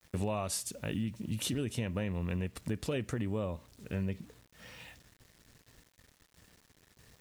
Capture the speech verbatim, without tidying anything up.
they've lost, uh, you you really can't blame them, and they they played pretty well, and they